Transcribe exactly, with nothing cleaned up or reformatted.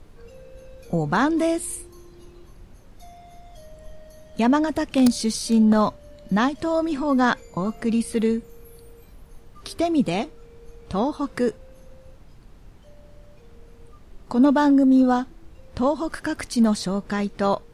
おばんです。山形県出身の内藤美穂がお送りする来てみで東北。この番組は東北各地の紹介と